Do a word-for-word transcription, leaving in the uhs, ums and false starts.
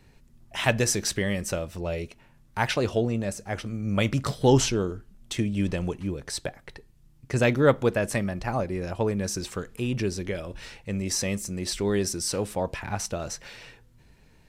had this experience of like, actually holiness actually might be closer to you than what you expect. Because I grew up with that same mentality that holiness is for ages ago, and these saints and these stories is so far past us.